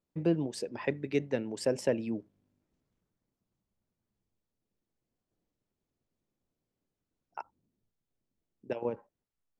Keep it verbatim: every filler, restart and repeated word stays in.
بحب المس... بحب جدا مسلسل يو. دوت